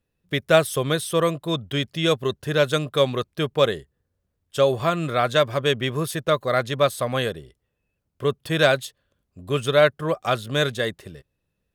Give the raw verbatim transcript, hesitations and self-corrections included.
ପିତା ସୋମେଶ୍ୱରଙ୍କୁ ଦ୍ୱିତୀୟ ପୃଥ୍ୱୀରାଜଙ୍କ ମୃତ୍ୟୁ ପରେ ଚୌହାନ୍ ରାଜା ଭାବେ ବିଭୂଷିତ କରାଯିବା ସମୟରେ ପୃଥ୍ୱୀରାଜ୍ ଗୁଜରାଟରୁ ଆଜମେର ଯାଇଥିଲେ ।